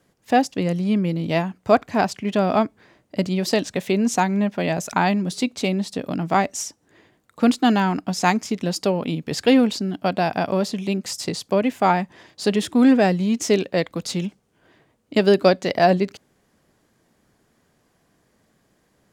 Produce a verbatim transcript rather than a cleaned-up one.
Først vil jeg lige minde jer podcastlyttere om, at I jo selv skal finde sangene på jeres egen musiktjeneste undervejs. Kunstnernavn og sangtitler står i beskrivelsen, og der er også links til Spotify, så det skulle være lige til at gå til. Jeg ved godt, det er lidt